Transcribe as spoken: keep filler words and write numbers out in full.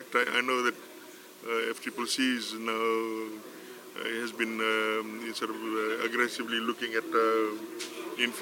I, I know that uh, F C C C is now uh, has been um, sort of uh, aggressively looking at uh,